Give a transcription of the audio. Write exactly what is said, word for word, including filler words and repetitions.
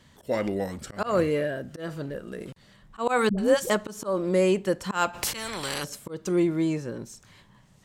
quite a long time. Oh, yeah, definitely. However, this episode made the top ten list for three reasons.